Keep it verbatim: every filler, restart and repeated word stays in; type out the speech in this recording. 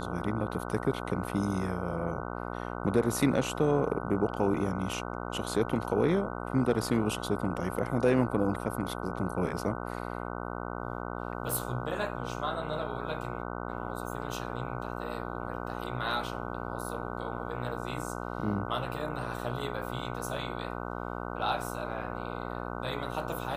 صغيرين لو تفتكر، كان في آه، مدرسين قشطة بيبقوا قوي، يعني ش- شخصيتهم قوية، في مدرسين بيبقوا شخصيتهم ضعيفة. احنا دايما كنا بنخاف من شخصيتهم قوية، صح؟ بس خد بالك، مش معنى ان انا بقول لك ان الموظفين اللي شغالين تحت هيبقوا مرتاحين معاه عشان بنهزر والجو ما بيننا لذيذ، مم. معنى كده ان هخليه يبقى فيه تسيب يعني. بالعكس، انا يعني دايما حتى في حياتي